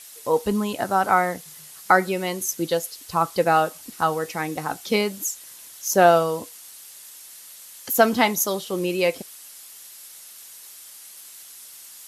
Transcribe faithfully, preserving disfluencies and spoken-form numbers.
openly about our arguments. We just talked about how we're trying to have kids. So sometimes social media can